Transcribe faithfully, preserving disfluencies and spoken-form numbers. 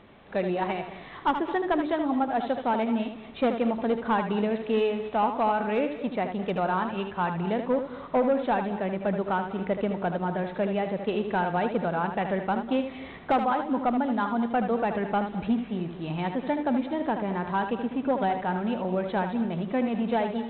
कर लिया है। असिस्टेंट कमिश्नर मोहम्मद अशरफ सालेह ने शहर के मुख्तलिफ खाद डीलर्स के स्टॉक और रेट्स की चेकिंग के दौरान एक खाद डीलर को ओवर चार्जिंग करने पर दुकान सील करके मुकदमा दर्ज कर लिया, जबकि एक कार्रवाई के दौरान पेट्रोल पंप के कवायद मुकम्मल न होने पर दो पेट्रोल पंप भी सील किए हैं। असिस्टेंट कमिश्नर का कहना था कि किसी को गैर कानूनी ओवर चार्जिंग नहीं करने दी जाएगी।